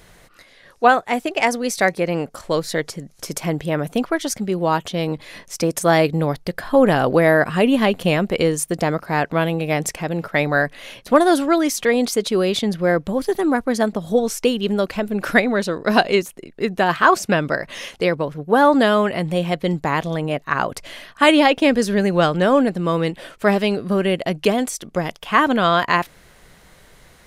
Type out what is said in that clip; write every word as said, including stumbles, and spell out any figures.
Well, I think as we start getting closer to, to ten p.m., I think we're just going to be watching states like North Dakota, where Heidi Heitkamp is the Democrat running against Kevin Cramer. It's one of those really strange situations where both of them represent the whole state, even though Kevin Cramer uh, is the House member. They are both well-known, and they have been battling it out. Heidi Heitkamp is really well-known at the moment for having voted against Brett Kavanaugh after